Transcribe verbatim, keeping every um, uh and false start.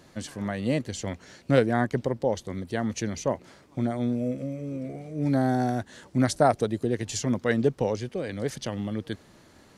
Non si fa mai niente, insomma. Noi abbiamo anche proposto, mettiamoci, non so, una, una, una statua di quelle che ci sono poi in deposito e noi facciamo manutenzione.